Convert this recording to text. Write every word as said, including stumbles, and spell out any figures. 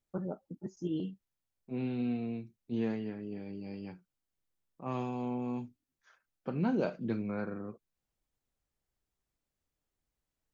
Menurut itu sih. Hmm, iya iya iya iya iya. Eh, pernah nggak dengar